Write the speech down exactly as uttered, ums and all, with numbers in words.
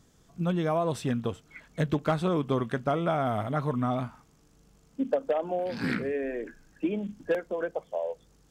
no llegaba a doscientos. En tu caso, doctor, ¿qué tal la, la jornada? Y pasamos eh, sin ser sobrepasados.